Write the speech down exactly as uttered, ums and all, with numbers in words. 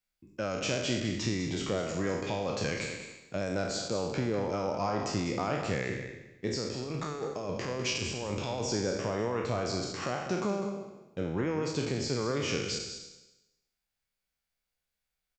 uh, ChatGPT describes Realpolitik, and that's spelled P O L I T I K. It's a political approach to foreign policy that prioritizes practical and realistic considerations